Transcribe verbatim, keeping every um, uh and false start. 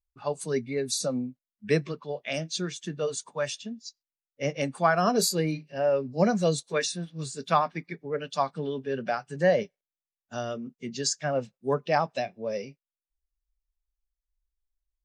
hopefully give some biblical answers to those questions. And, and quite honestly, uh, one of those questions was the topic that we're going to talk a little bit about today. Um, it just kind of worked out that way.